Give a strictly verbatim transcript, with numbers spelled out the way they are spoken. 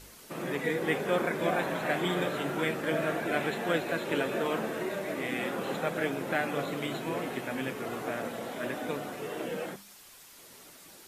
De que el lector recorra estos caminos y encuentre una, las respuestas que el autor eh, se está preguntando a sí mismo y que también le pregunta al lector.